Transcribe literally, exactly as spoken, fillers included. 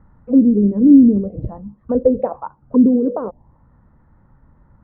ดูดีๆนะไม่มีเมลมาถึงฉันมันตีกลับอ่ะคุณดูหรือเปล่า